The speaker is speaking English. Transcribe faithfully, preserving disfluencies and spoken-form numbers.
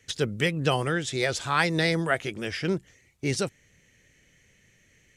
to big donors. He has high name recognition. He's a